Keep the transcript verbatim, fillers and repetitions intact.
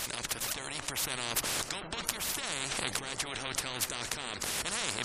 up to thirty percent off. Go book your stay at graduate hotels dot com. And hey,